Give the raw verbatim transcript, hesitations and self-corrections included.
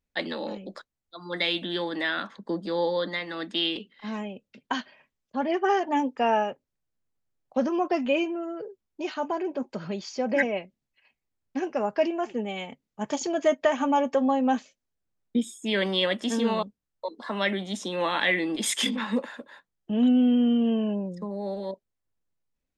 あの、はい。お金がもらえるような副業なので。はい。あ、それはなんか、子供がゲームにハマるのと一緒で、なんか分かりますね。私も絶対ハマると思います。ですよね。私もうん。ハマる自信はあるんですけど。うーん。そう。